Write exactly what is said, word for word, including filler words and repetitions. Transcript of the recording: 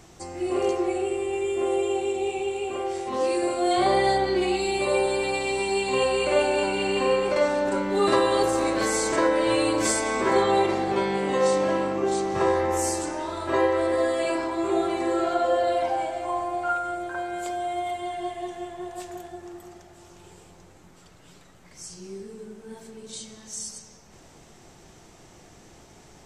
You love me just